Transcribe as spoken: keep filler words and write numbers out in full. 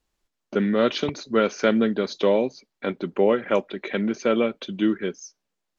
The merchants were assembling their stalls, and the boy helped the candy-seller to do his.